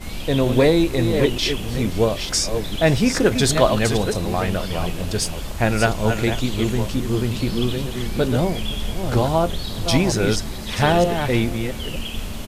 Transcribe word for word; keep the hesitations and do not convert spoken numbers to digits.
in a way in which he works. And he could have just gotten everyone to line up, right, and just handed out, okay, keep moving, keep moving, keep moving. But no, God, Jesus, had a